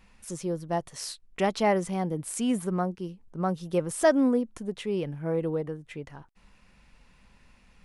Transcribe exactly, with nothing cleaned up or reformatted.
As he was about to stretch out his hand and seize the monkey, the monkey gave a sudden leap to the tree and hurried away to the treetop.